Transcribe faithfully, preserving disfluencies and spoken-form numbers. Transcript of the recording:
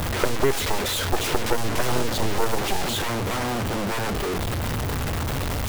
conditions which have been bounds and villages, and bounds and villages.